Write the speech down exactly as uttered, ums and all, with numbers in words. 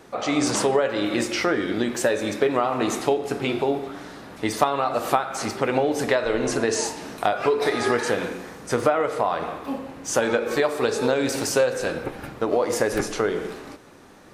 Jesus already is true. Luke says he's been around, he's talked to people, he's found out the facts, he's put them all together into this uh, book that he's written to verify, so that Theophilus knows for certain that what he says is true.